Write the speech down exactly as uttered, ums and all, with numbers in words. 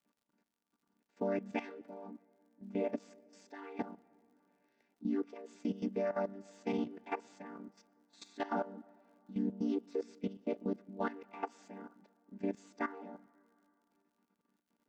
For example, this style. You can see there are the same S sounds, so you need to speak it with one S sound, this style.